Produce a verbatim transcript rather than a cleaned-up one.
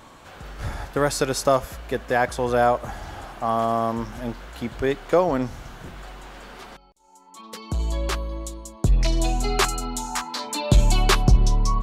the rest of the stuff, get the axles out, um, and keep it going.